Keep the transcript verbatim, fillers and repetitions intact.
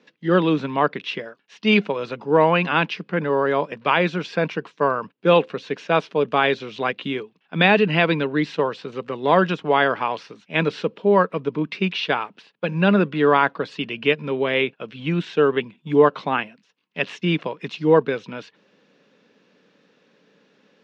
you're losing market share. Stifel is a growing entrepreneurial, advisor-centric firm built for successful advisors like you. Imagine having the resources of the largest wirehouses and the support of the boutique shops, but none of the bureaucracy to get in the way of you serving your clients. At Stifel, it's your business.